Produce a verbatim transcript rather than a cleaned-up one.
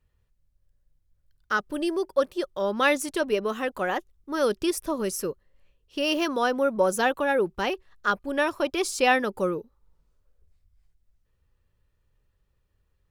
আপুনি মোক অতি অমাৰ্জিত ব্যৱহাৰ কৰাত মই অতিষ্ঠ হৈছোঁ, সেয়েহে মই মোৰ বজাৰ কৰাৰ উপায় আপোনাৰ সৈতে শ্বেয়াৰ নকৰোঁ।